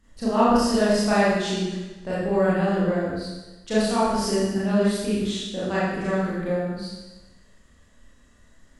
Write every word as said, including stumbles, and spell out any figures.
Till opposite I spied the chief, that bore another rose, just opposite another speech that like the drunkard goes.